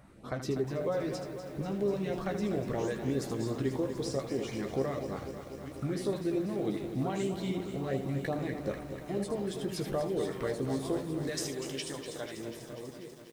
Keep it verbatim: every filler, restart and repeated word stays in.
Хотели добавить, нам было необходимо управлять местом внутри корпуса очень аккуратно. Мы создали новый, маленький Lightning Connector. Он полностью цифровой, поэтому он создан для сегодняшнего поколения цифровых.